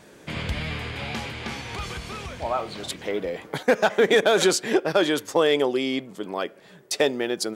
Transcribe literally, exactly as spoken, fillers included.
Well, that was just a payday. I mean, that was just that was just playing a lead for like ten minutes and